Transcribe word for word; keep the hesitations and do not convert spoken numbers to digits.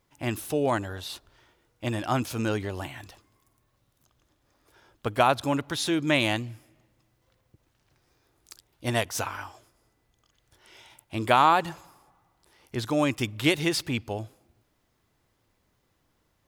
and foreigners in an unfamiliar land. But God's going to pursue man in exile. And God is going to get his people